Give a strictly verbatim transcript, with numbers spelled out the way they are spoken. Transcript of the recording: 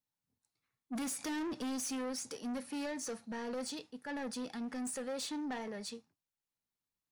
This term is used in the fields of biology, ecology, and conservation biology.